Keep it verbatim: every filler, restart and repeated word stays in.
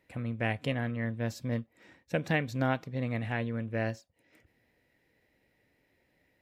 coming back in on your investment. Sometimes not, depending on how you invest.